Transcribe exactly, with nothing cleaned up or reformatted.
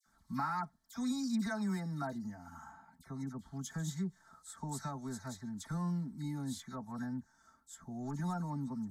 막둥이 입양이 웬 말이냐. 경기도 부천시 소사구에 사시는 정미연 씨가 보낸 소중한 원고입니다.